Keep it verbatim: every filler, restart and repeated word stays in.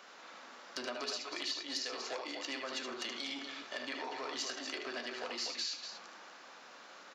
The number sequence is E seven four eight three one zero three E, and the overall is thirty April nineteen forty-six.